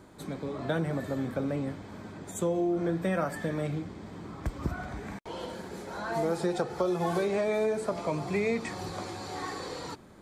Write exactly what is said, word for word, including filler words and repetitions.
इसमें तो डन है, मतलब निकलना ही है। सो so, मिलते हैं रास्ते में ही। बस ये चप्पल हो गई है सब कंप्लीट।